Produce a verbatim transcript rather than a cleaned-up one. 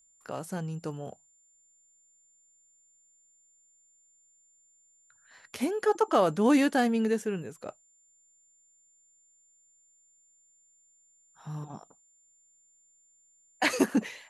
か、さんにんとも。喧嘩とかはどういうタイミングでするんですか？はあ。